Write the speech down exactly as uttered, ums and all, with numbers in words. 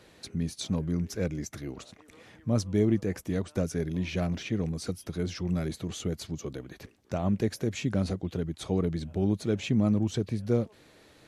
მის ცნობილ მწერლის დღიურს. მას ბევრი ტექსტი აქვს დაწერილი ჟანრში, რომელსაც დღეს ჟურნალისტურ სვეტს ვუწოდებდით. და ამ ტექსტებში, განსაკუთრებით ცხოვრების ბოლო წლებში, მან რუსეთის და